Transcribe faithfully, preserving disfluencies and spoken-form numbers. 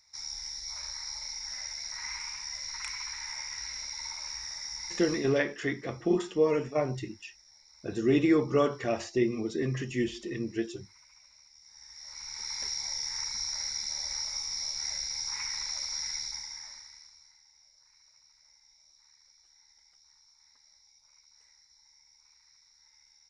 Western Electric a post-war advantage, as radio broadcasting was introduced in Britain.